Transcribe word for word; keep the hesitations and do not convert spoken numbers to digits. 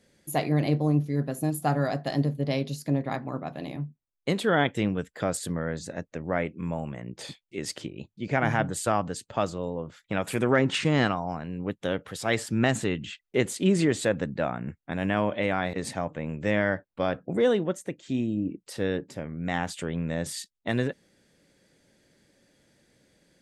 that you're enabling for your business that are at the end of the day just going to drive more revenue. Interacting with customers at the right moment is key. You kind of mm-hmm. have to solve this puzzle of, you know, through the right channel and with the precise message. It's easier said than done. And I know A I is helping there, but really, what's the key to, to mastering this? And is it